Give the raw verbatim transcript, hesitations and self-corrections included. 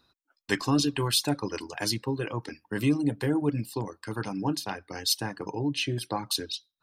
The closet door stuck a little as he pulled it open, revealing a bare wooden floor covered on one side by a stack of old shoes boxes.